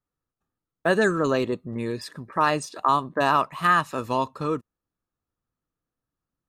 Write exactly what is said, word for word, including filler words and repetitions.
Weather-related news comprised about half of all code.